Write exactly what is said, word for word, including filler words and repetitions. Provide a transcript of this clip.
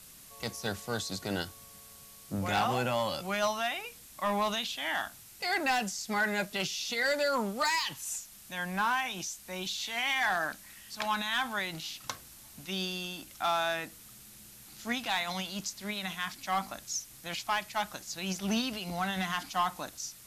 gets there first is gonna well, gobble it all up. Will they? Or will they share? They're not smart enough to share their rats. They're nice. They share. So on average, the uh, free guy only eats three and a half chocolates. There's five chocolates, so he's leaving one and a half chocolates.